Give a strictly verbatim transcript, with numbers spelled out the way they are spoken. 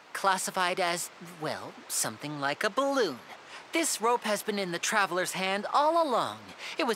classified as, well, something like a balloon. This rope has been in the Traveler's hand all along. It was